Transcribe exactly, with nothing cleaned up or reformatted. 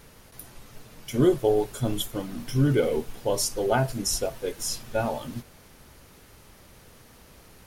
Drupal comes from "drudo" plus the Latin suffix "valem".